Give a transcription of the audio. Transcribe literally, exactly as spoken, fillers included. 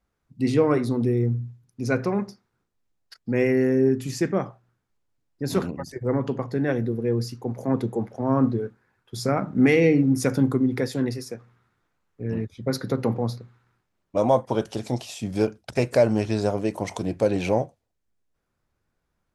Des gens, ils ont des, des attentes, mais tu sais pas. Bien sûr que quand Mhm. c'est vraiment ton partenaire, il devrait aussi comprendre, te comprendre, de- tout ça, mais une certaine communication est nécessaire. Euh, je sais pas ce que toi, t'en penses, toi. Bah, moi, pour être quelqu'un qui suis ver- très calme et réservé quand je connais pas les gens,